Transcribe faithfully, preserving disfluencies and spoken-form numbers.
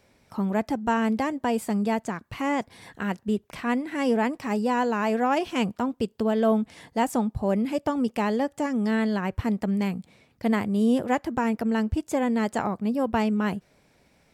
ของรัฐบาลด้านใบสั่งยาจากแพทย์อาจบีบคั้นให้ร้านขายยาหลายร้อยแห่งต้องปิดตัวลงและส่งผลให้ต้องมีการเลิกจ้างงานหลายพันตำแหน่งขณะนี้รัฐบาลกำลังพิจารณาจะออกนโยบายใหม่